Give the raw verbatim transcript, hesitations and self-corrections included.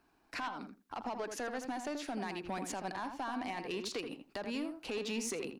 Come, a public service message from ninety point seven F M and H D, W K G C.